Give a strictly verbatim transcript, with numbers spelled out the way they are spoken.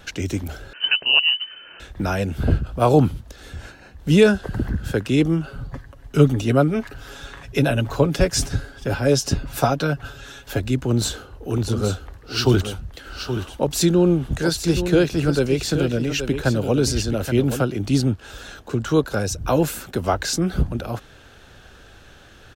Bestätigen. Nein. Warum? Wir vergeben irgendjemanden in einem Kontext, der heißt, Vater, vergib uns unsere Schuld. Schuld. Ob sie nun christlich-kirchlich unterwegs sind oder nicht, spielt keine Rolle. Sie sind auf jeden Fall in diesem Kulturkreis aufgewachsen und auch